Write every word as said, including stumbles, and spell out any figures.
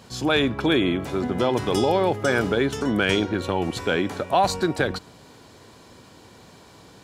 Slade Cleaves has developed a loyal fan base from Maine, his home state, to Austin, Texas.